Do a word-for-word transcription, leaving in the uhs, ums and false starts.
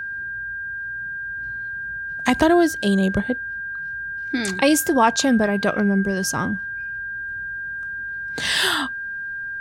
I thought it was A Neighborhood. Hmm. I used to watch him, but I don't remember the song.